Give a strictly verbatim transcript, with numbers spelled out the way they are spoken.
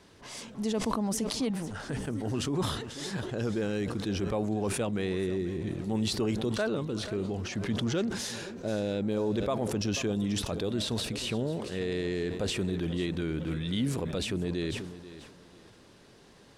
Déjà pour commencer, qui êtes-vous ? Bonjour. Eh bien, écoutez, je ne vais pas vous refaire mes, mon historique total, hein, parce que bon, je suis plus tout jeune. Euh, mais au départ, en fait, je suis un illustrateur de science-fiction et passionné de, de, de livres, passionné des...